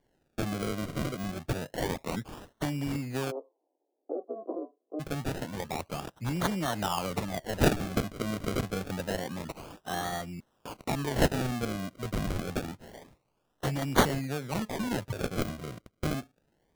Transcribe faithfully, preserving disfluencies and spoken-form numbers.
and that everything that needed to all of them, we were open differently about that. Using our knowledge and our options and things for research and development, um, understanding the, the community, and then saying, there's one thing that